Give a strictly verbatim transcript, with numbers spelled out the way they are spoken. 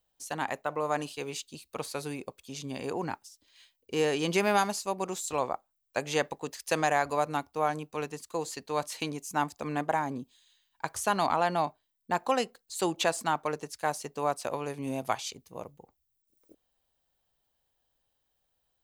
se na etablovaných jevištích prosazují obtížně i u nás. Jenže my máme svobodu slova, takže pokud chceme reagovat na aktuální politickou situaci, nic nám v tom nebrání. Aksano, Aleno, nakolik současná politická situace ovlivňuje vaši tvorbu?